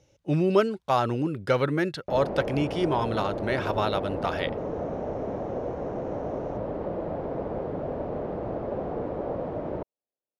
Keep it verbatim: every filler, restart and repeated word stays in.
عموماً قانون گورنمنٹ اور تکنیکی معاملات میں حوالہ بنتا ہے۔